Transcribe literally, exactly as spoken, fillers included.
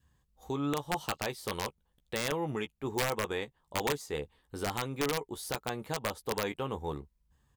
ষোল্লশ সাতাইশ চনত তেওঁৰ মৃত্যু হোৱাৰ বাবে অৱশ্যে জাহাংগীৰৰ উচ্চাকাংক্ষা বাস্তৱায়িত নহ'ল।